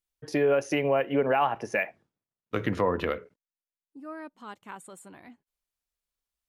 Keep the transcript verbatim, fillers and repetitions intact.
to uh, seeing what you and Raul have to say. Looking forward to it. You're a podcast listener.